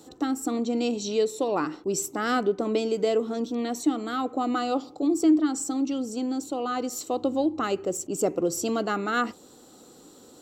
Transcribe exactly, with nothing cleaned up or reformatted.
exportação de energia solar. O estado também lidera o ranking nacional com a maior concentração de usinas solares fotovoltaicas e se aproxima da marca